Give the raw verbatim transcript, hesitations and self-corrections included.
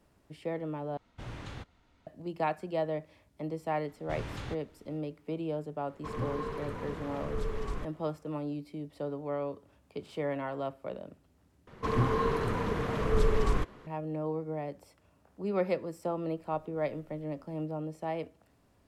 shared in my love. We got together and decided to write scripts and make videos about these stories, characters, and worlds, and post them on YouTube so the world could share in our love for them. I have no regrets. We were hit with so many copyright infringement claims on the site.